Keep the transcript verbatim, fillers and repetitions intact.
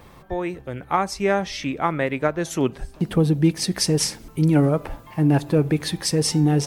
apoi în Asia și America de Sud. It was a big success in Europe and after a big success in